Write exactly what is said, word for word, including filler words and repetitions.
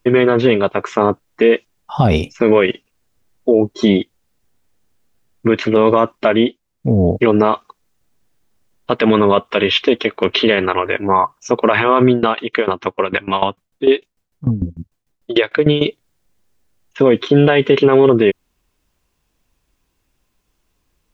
有名な寺院がたくさんあって、はい。すごい大きい仏像があったり、おいろんな建物があったりして結構綺麗なので、まあそこら辺はみんな行くようなところで回って、うん、逆にすごい近代的なもので